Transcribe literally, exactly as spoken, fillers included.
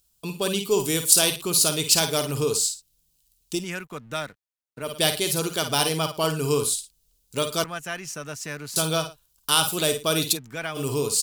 कम्पनीको वेबसाइटको समीक्षा गर्नुहोस्, तिनीहरूको दर र प्याकेजहरूका बारेमा पढ्नुहोस् र कर्मचारी सदस्यहरूसँग आफूलाई परिचित गराउनुहोस्।